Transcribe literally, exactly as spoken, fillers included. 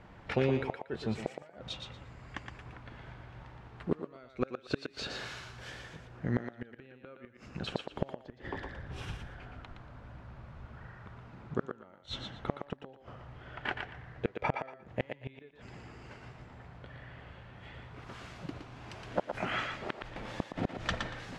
clean carpets and formats. Real nice leather seats. Reminds me of B M W. That's what's quality. Very nice. Comfortable. They're powered and heated.